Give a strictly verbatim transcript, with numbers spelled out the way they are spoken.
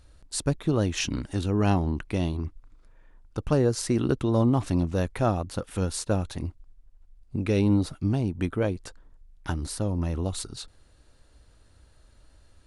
Speculation is a round game. The players see little or nothing of their cards at first starting. Gains may be great, and so may losses.